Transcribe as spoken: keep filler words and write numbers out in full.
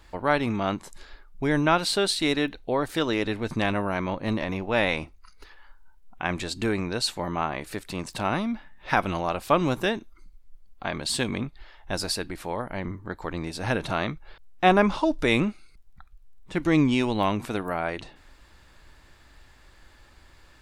Writing Month, we are not associated or affiliated with NaNoWriMo in any way. I'm just doing this for my fifteenth time, having a lot of fun with it. I'm assuming, as I said before, I'm recording these ahead of time, and I'm hoping to bring you along for the ride.